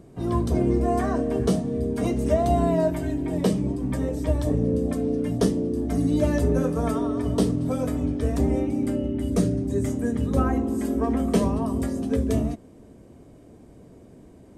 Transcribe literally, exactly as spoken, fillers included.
You'll be there. It's everything they say. The end of a perfect day. Distant lights from across the bay.